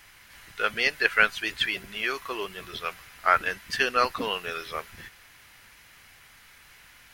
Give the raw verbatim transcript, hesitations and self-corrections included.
The main difference between neocolonialism and internal colonialism